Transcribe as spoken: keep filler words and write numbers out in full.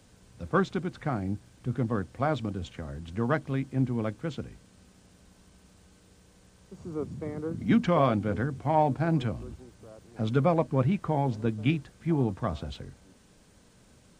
the first of its kind to convert plasma discharge directly into electricity. This is a standard. Utah inventor Paul Pantone has developed what he calls the GEAT fuel processor.